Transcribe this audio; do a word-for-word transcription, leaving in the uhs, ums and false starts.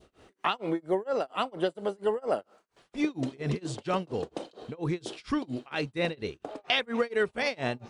I'm going to be gorilla. I'm going to dress up as a gorilla. Few in his jungle know his true identity. Every Raider fan